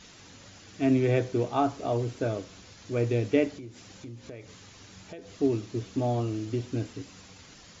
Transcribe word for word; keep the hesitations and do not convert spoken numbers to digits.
And we have to ask ourselves whether that is in fact helpful to small businesses.